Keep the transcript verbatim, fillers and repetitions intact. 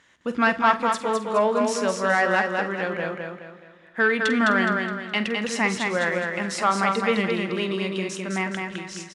With my pockets full of gold and silver, I left the Redodo, hurried to Marin, entered the sanctuary, and saw my divinity leaning against the mantelpiece.